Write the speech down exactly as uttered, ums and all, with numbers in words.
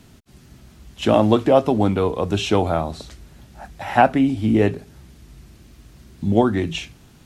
John looked out the window of the show house, happy he had mortgaged